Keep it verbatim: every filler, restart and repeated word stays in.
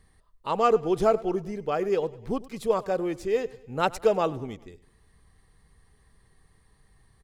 আমার বোঝার পরিধির বাইরে অদ্ভুত কিছু আঁকা রয়েছে নাজকা মালভূমিতে।